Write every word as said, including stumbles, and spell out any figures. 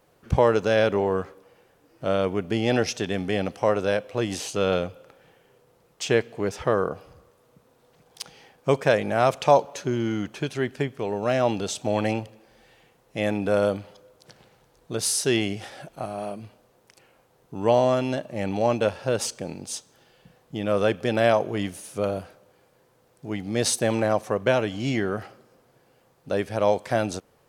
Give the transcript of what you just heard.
part of that or uh, would be interested in being a part of that, please uh, check with her. Okay, now I've talked to two or three people around this morning, and uh, let's see, um, Ron and Wanda Huskins. You know, they've been out. We've uh, we've missed them now for about a year. They've had all kinds of